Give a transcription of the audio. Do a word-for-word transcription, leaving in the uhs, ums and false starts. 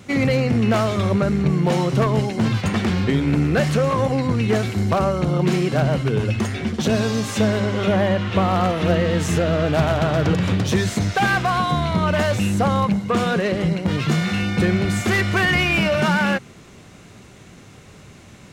Une énorme moto, une trouille formidable. Je ne serais pas raisonnable. Juste avant de s'envoler, tu me supplies.